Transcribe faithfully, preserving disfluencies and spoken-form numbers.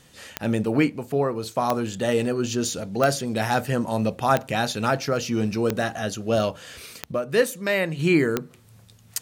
I mean, the week before it was Father's Day, and it was just a blessing to have him on the podcast, and I trust you enjoyed that as well. But this man here